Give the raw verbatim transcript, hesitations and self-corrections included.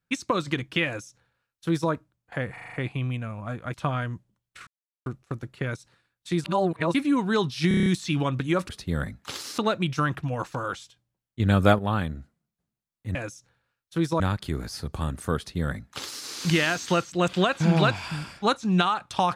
he's supposed to get a kiss. So he's like, hey, hey, Himino, I, I time for, for the kiss. She's, no, I'll give you a real juicy one, but you have to hearing. So let me drink more first. You know that line. In yes. So he's like innocuous upon first hearing. Yes, let's let's let's let's let's not talk